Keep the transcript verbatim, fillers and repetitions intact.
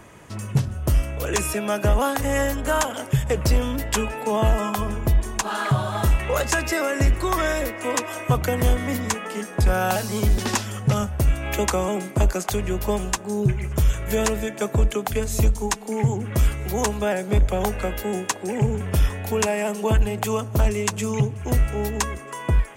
Walisemaga wahenga eti mtu kwao, wachache walikuwepo wakaniamini kitani. uh, Toka home mpaka studio kwa mguu, vyaro vipya kutupia siku kuu, nguo mbaya imepauka kuku, kula yangu anejua pale juu.